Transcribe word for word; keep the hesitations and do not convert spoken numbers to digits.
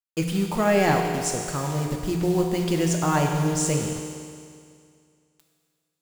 If you cry out, he said calmly, the people will think it is I who is singing.